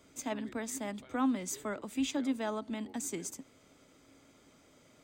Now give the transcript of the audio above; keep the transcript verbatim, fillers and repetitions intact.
seven percent promise for official development assistance.